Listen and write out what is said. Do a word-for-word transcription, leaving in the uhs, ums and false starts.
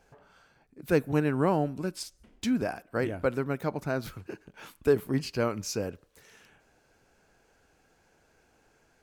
It's like, when in Rome, let's do that, right? Yeah. But there have been a couple times when they've reached out and said,